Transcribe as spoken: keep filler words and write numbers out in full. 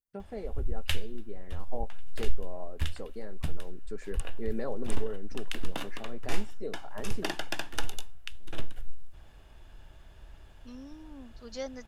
车费也会比较便宜一点，然后这个酒店可能就是因为没有那么多人住，可能会稍微干净和安静一点。嗯，我觉得